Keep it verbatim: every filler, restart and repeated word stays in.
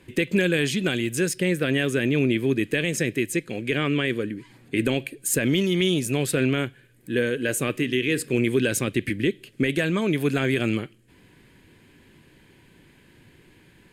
Les technologies dans les dix à quinze dernières années au niveau des terrains synthétiques ont grandement évolué. Et donc, ça minimise non seulement le, la santé, les risques au niveau de la santé publique, mais également au niveau de l'environnement.